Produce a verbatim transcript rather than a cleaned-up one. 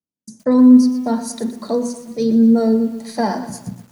Bronze bust of Cosby Moe the First.